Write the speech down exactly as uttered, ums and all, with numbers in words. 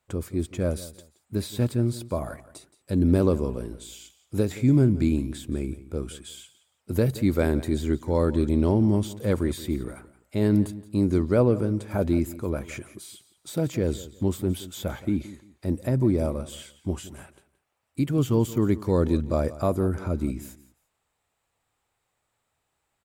of his chest the Satan's part and malevolence that human beings may possess. That event is recorded in almost every seerah and in the relevant hadith collections, such as Muslim's Sahih and Abu Ya'la's Musnad. It was also recorded by other hadith